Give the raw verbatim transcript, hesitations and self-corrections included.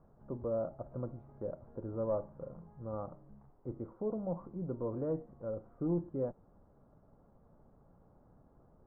чтобы автоматически авторизоваться на этих форумах и добавлять ссылки